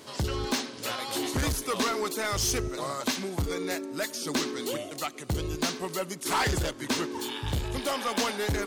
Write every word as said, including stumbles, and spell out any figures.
Easter Brentwood Town shipping, uh, smoother than that lecture whipping, with the rocket bending and Pirelli tires that be gripping. Sometimes I wonder if